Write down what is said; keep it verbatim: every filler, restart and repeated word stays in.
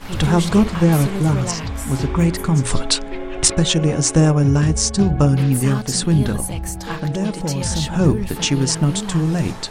To have got there at last was a great comfort, especially as there were lights still burning in the office window, and therefore some hope that she was not too late.